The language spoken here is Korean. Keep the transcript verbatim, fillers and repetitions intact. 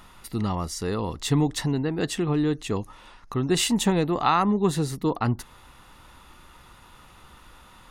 또 나왔어요. 제목 찾는데 며칠 걸렸죠. 그런데 신청해도 아무 곳에서도 안